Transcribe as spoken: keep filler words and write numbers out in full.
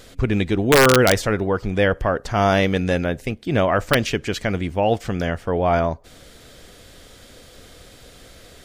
put in a good word. I started working there part-time, and then I think, you know, our friendship just kind of evolved from there for a while.